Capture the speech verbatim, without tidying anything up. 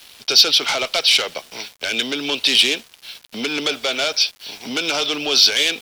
تسلسل حلقات الشعبه، يعني من المنتجين، من الملبنات، من هذو الموزعين،